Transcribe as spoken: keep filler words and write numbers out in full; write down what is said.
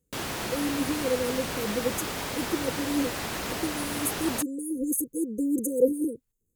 ਇਹ ਨਹੀਂ ਮੇਰੇ ਵਾਲੇ ਟੱਬ ਵਿੱਚ ਇੱਕ ਨੌਕਰੀ ਹੈ ਅਤੇ ਮੈਂ ਇਸ ਤੋਂ ਜਿੰਨਾ ਹੋ ਸਕੇ ਦੂਰ ਜਾ ਰਹੀ ਹਾਂ।